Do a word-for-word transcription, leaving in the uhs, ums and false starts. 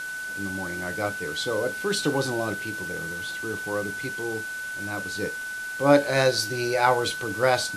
in the morning I got there. So at first there wasn't a lot of people there. There was three or four other people, and that was it. But as the hours progressed,